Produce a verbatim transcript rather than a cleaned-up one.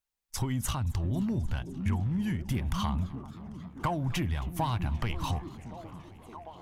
璀璨夺目的荣誉殿堂，高质量发展背后，